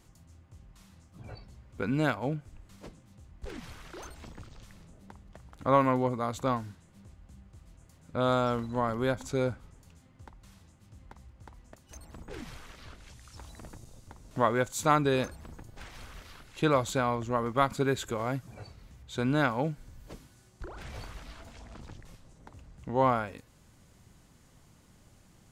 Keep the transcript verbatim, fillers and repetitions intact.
But now, I don't know what that's done. Uh, right, we have to... Right, we have to stand it, kill ourselves. Right, we're back to this guy. So now... Right.